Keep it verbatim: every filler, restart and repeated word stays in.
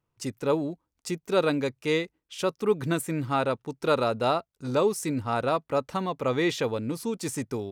ಚಿತ್ರವು ಚಿತ್ರರಂಗಕ್ಕೆ ಶತ್ರುಘ್ನ ಸಿನ್ಹಾರ ಪುತ್ರರಾದ ಲವ್ ಸಿನ್ಹಾರ ಪ್ರಥಮ ಪ್ರವೇಶವನ್ನು ಸೂಚಿಸಿತು.